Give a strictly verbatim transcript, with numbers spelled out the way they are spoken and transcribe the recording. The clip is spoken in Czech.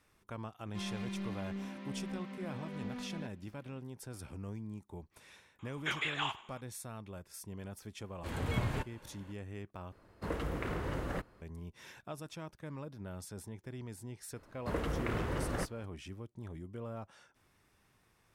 Anny Ševečkové, učitelky a hlavně nadšené divadelnice z Hnojníku. Neuvěřitelných padesát let s nimi nacvičovala pohádky, příběhy, pátrání a začátkem ledna se s některými z nich setkala u příležitosti svého životního jubilea